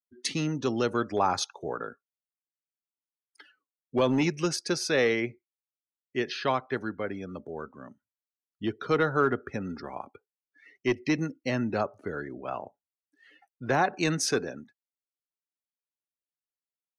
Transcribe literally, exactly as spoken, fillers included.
team delivered last quarter? Well, needless to say, it shocked everybody in the boardroom. You could have heard a pin drop. It didn't end up very well. That incident